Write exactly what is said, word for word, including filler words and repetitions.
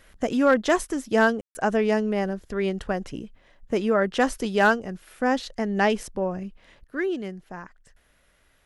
that you are just as young as other young men of three and twenty, that you are just a young and fresh and nice boy, green in fact.